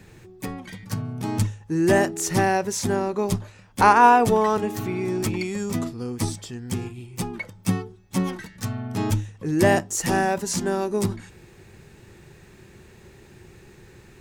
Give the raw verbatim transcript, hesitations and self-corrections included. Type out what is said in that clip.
Let's have a snuggle, I wanna feel you close to me. Let's have a snuggle.